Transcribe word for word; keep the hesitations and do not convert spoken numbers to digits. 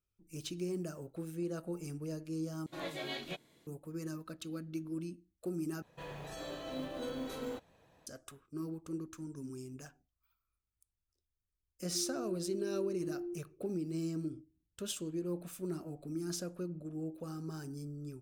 ekigenda okuviirako embuyaga ey'amaanyi okubeera wakati wa diguli kkumi na ssatu n'obutundutundu mwenda. Essaawa we zinaawerera ekkumi n'emu tosuubira okufuna okumyansa kw'eggulu okw'amaanyi ennyo.